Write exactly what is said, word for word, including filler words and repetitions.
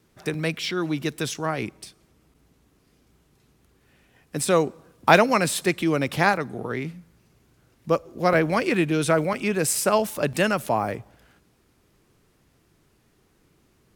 and make sure we get this right. And so I don't want to stick you in a category, but what I want you to do is I want you to self-identify.